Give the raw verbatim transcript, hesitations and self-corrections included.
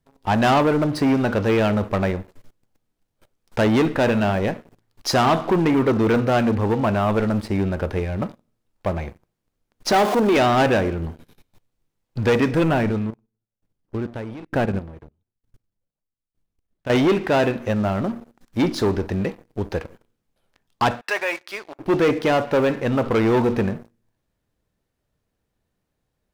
അനാവരണം ചെയ്യുന്ന കഥയാണ് പണയം. തയ്യൽക്കാരനായ ചാക്കുണ്ണിയുടെ ദുരന്താനുഭവം അനാവരണം ചെയ്യുന്ന കഥയാണ് പണയം. ചാക്കുണ്ണി ആരായിരുന്നു? ദരിദ്രനായിരുന്നു, ഒരു തയ്യൽക്കാരനുമായിരുന്നു. തയ്യൽക്കാരൻ എന്നാണ് ഈ ചോദ്യത്തിന്റെ ഉത്തരം. അറ്റകൈക്ക് ഉപ്പു തേക്കാത്തവൻ എന്ന പ്രയോഗത്തിന്